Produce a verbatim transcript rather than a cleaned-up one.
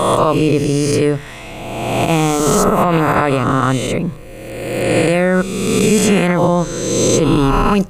you and on the audio monitoring. There is an interval should be